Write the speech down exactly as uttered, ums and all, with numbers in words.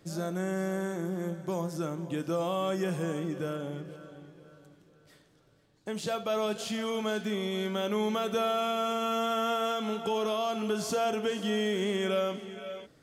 زنه بازم گدای حیدر، امشب برا چی اومدی؟ من اومدم قرآن به سر بگیرم.